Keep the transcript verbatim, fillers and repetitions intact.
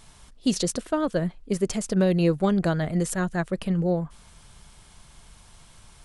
"He's just a father," is the testimony of one gunner in the South African War.